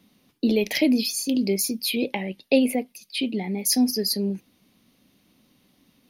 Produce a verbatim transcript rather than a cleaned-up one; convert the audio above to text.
Il est très difficile de situer avec exactitude la naissance de ce mouvement.